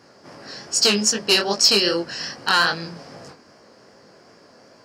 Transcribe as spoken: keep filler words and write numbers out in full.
Students would be able to um,